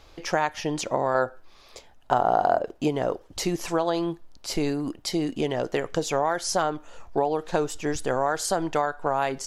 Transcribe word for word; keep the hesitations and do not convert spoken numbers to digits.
attractions are, uh, you know, too thrilling to, to you know, there, because there are some roller coasters, there are some dark rides